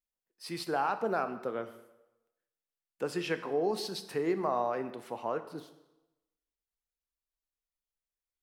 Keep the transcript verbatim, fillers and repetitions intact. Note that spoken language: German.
Sein Leben ändern, das ist ein grosses Thema in der Verhaltens-